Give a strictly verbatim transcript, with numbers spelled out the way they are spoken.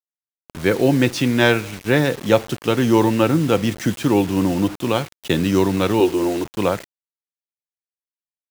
ve o metinlere yaptıkları yorumların da bir kültür olduğunu unuttular. Kendi yorumları olduğunu unuttular.